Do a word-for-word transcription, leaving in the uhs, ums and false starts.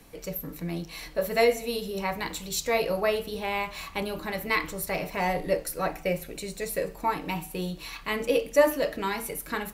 bit different for me. But for those of you who have naturally straight or wavy hair and your kind of natural state of hair looks like this, which is just sort of quite messy, and it does look nice, it's kind of